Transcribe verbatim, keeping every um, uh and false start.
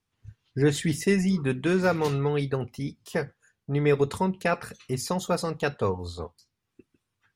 Je suis saisi de deux amendements identiques, numéros trente-quatre et cent soixante-quatorze.